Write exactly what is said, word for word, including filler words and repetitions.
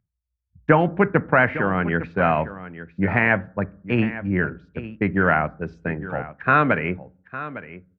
Don't put the pressure on yourself. You have like eight years to figure out this thing called comedy.